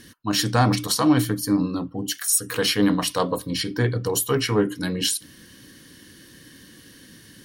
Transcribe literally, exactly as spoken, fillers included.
Мы считаем, что самый эффективный путь к сокращению масштабов нищеты – это устойчивый экономический